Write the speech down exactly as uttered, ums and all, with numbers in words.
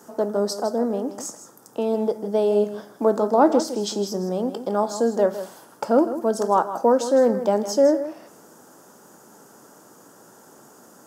than most other minks, and they were the largest species of mink, and also their coat was a lot coarser and denser